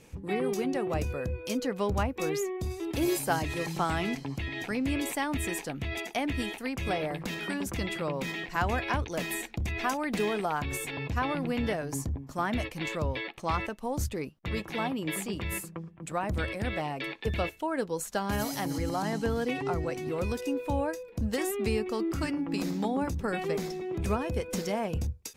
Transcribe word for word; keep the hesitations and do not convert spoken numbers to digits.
rear window wiper, interval wipers. Inside you'll find premium sound system, M P three player, cruise control, power outlets, power door locks, power windows, climate control, cloth upholstery, reclining seats, driver airbag. If affordable style and reliability are what you're looking for, this vehicle couldn't be more perfect. Drive it today.